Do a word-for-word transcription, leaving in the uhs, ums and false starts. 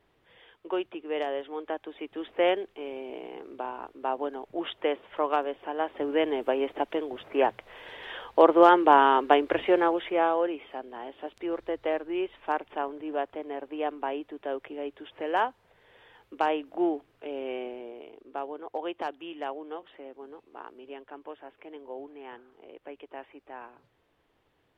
goitik bera desmontatu zituzten, e, ba, ba, bueno, ustez froga bezala zeuden e, baieztapen guztiak. Orduan, ba, ba impresio nagusia hori izan da. Ez zazpi urte eta erdiz, fartza handi baten erdian bahituta eduki gaituztela, bai gu, e, ba, bueno, hogeita bi lagunok, ze, bueno, ba, Miriam Campos azkenengo unean epaiketa hasita